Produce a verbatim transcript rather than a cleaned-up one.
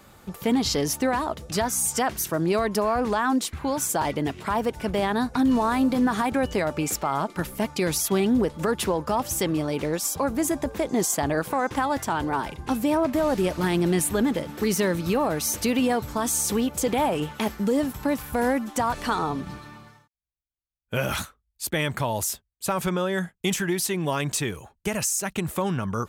Finishes throughout. Just steps from your door, lounge poolside in a private cabana, unwind in the hydrotherapy spa, perfect your swing with virtual golf simulators, or visit the fitness center for a Peloton ride. Availability at Langham is limited. Reserve your Studio Plus suite today at live preferred dot com. Ugh, spam calls. Sound familiar? Introducing Line two. Get a second phone number